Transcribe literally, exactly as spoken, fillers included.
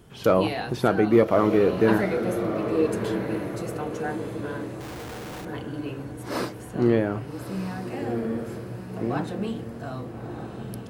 So yeah, it's not so, a big deal if I don't get dinner. I figured this would be good to keep it just on track with my, my eating and stuff. So yeah. We'll see how it goes. A bunch of meat, though.